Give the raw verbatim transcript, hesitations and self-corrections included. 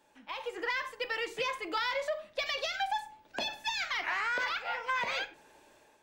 Έχεις γράψει την περιουσία στην κόρη σου και με γέμισες μη ψέματα!